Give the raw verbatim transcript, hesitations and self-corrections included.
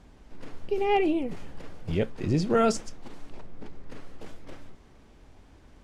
Get out of here. Yep, this is Rust.